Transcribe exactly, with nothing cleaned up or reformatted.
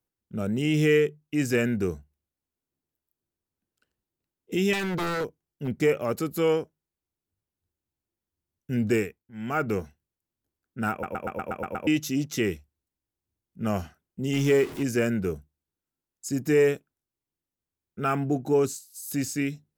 nọ n'ihe ize ndụ. Ihe ndụ nke ọtụtụ nde mmadụ na iche iche nọ n'ihe ize ndụ site na mgbugo osisi